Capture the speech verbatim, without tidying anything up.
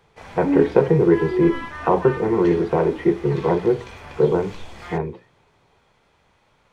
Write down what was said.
After accepting the regency, Albert and Marie resided chiefly in Brunswick, Berlin, and